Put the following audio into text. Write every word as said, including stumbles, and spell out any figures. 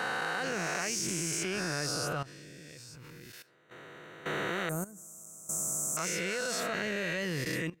Meister. Was wäre das für eine Welt?